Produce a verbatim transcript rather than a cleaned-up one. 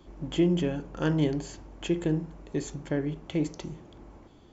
Ginger Onions Chicken IS very tasty